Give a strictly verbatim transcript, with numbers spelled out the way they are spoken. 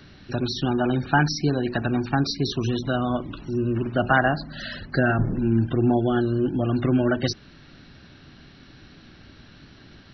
Internacional de la Infància, dedicat a la infància, sorgeix d'un grup de pares que promouen, volen promoure aquesta